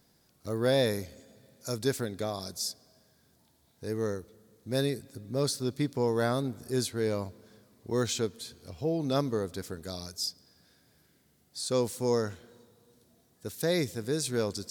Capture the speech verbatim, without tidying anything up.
array of different gods. They were many, most of the people around Israel worshipped a whole number of different gods. So for the faith of Israel to